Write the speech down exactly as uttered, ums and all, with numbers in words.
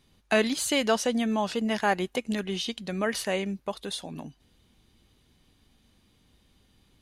Un lycée d'enseignement général et technologique de Molsheim porte son nom.